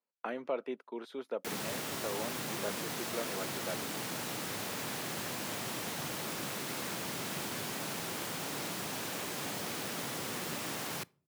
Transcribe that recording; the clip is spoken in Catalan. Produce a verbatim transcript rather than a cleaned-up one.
Ha impartit cursos de primer, segon i tercer cicle universitari.